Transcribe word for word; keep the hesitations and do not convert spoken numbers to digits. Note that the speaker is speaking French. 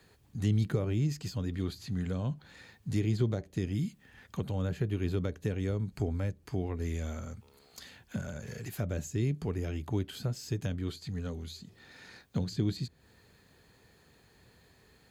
des mycorhizes, qui sont des biostimulants, des rhizobactéries. Quand on achète du rhizobacterium pour mettre pour les, euh, euh, les fabacées, pour les haricots et tout ça, c'est un biostimulant aussi. Donc, c'est aussi